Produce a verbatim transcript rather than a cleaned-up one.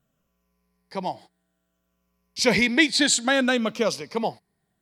Come on. So he meets this man named Melchizedek. Come on.